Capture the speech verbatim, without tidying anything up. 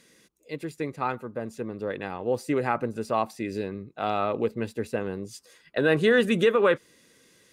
interesting time for Ben Simmons right now. We'll see what happens this offseason uh, with Mister Simmons. And then here's the giveaway.